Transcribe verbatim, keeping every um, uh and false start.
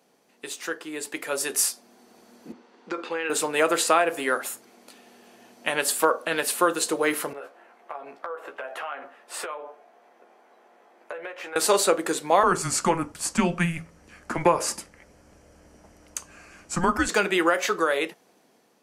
is tricky is because it's the planet is on the other side of the Earth, and it's fur and it's furthest away from the um, Earth at that time. So I mention this also because Mars is going to still be combust. So Mercury's going to be retrograde.